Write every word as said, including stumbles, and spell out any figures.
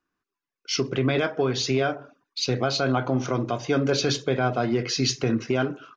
Su primera poesía se basa en la confrontación desesperada y existencial